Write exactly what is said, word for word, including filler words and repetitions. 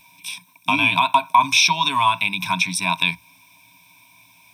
I know. I, I, I'm sure there aren't any countries out there